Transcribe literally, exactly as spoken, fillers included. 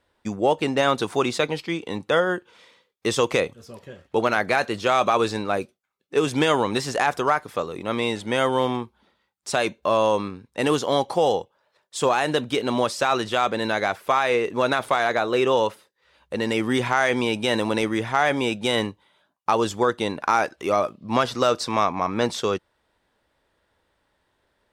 You walking down to forty-second Street and third, it's okay. It's okay. But when I got the job, I was in like, it was mailroom. This is after Rockefeller. You know what I mean? It's mailroom type, um, and it was on call. So I ended up getting a more solid job, and then I got fired. Well, not fired. I got laid off, and then they rehired me again. And when they rehired me again, I was working. I uh, much love to my, my mentor.